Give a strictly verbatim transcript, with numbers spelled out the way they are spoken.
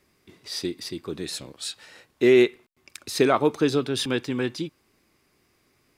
ces, ces connaissances. Et c'est la représentation mathématique